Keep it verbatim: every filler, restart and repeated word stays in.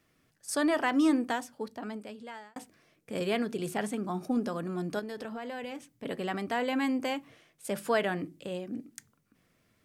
Son herramientas justamente aisladas que deberían utilizarse en conjunto con un montón de otros valores, pero que lamentablemente se fueron eh,